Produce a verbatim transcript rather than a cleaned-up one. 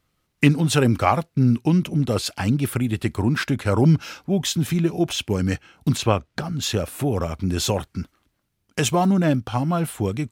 In unserem Garten und um das eingefriedete Grundstück herum wuchsen viele Obstbäume, und zwar ganz hervorragende Sorten. Es war nun ein paar Mal vorgekommen,